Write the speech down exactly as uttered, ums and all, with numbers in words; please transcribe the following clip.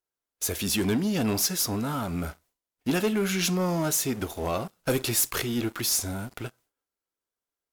Sa physionomie annonçait son âme. Il avait le jugement assez droit, avec l'esprit le plus simple.